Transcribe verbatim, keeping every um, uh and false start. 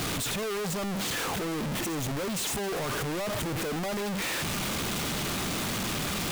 tourism or is wasteful or corrupt with their money,